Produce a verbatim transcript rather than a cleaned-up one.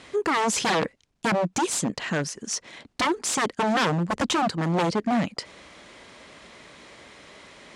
Girls here in decent houses don't sit alone with a gentleman late at night.